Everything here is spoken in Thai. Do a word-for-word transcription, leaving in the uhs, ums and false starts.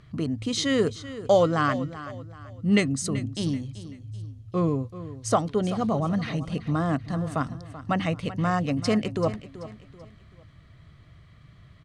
บินที่ชื่อโอลานหนึ่งศูนย์ อี เออสองตัวนี้เขาบอกว่ามันไฮเทคมากท่านผู้ฟังมันไฮเทคมากอย่างเช่นไอตัว